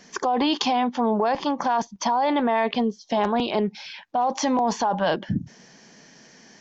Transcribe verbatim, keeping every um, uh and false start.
Scotti came from a working-class Italian-American family in a Baltimore suburb.